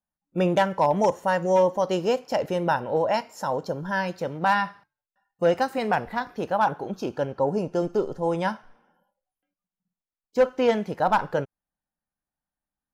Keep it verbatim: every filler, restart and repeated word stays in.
Mình đang có một Firewall FortiGate chạy phiên bản o ét sáu chấm hai chấm ba. Với các phiên bản khác thì các bạn cũng chỉ cần cấu hình tương tự thôi nhé. Trước tiên thì các bạn cần